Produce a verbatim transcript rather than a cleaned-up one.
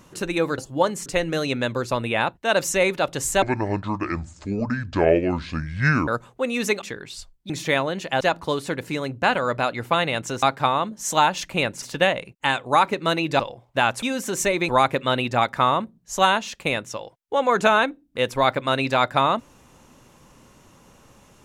to the over one hundred ten million members on the app that have saved up to seven hundred forty dollars a year when using Vouchers. Challenge a step closer to feeling better about your finances dot com slash cancel today at rocket money dot com. That's use the saving rocket money dot com slash cancel. One more time, it's rocket money dot com